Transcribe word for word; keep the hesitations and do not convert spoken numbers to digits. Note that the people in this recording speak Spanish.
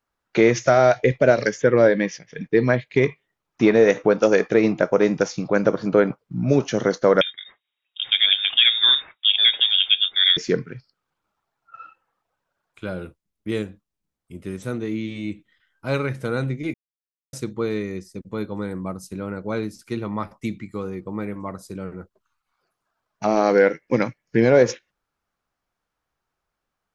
que esta es para reserva de mesas. El tema es que tiene descuentos de treinta, cuarenta, cincuenta por ciento en muchos restaurantes siempre. Claro, bien, interesante. ¿Y hay restaurante que se puede, se puede comer en Barcelona? ¿Cuál es, qué es lo más típico de comer en Barcelona? A ver, bueno, primero es